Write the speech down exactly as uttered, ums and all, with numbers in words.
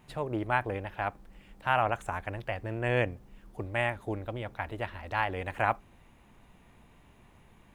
โชคดีมากเลยนะครับถ้าเรารักษากันตั้งแต่เนิ่นๆคุณแม่คุณก็มีโอกาสที่จะหายได้เลยนะครับ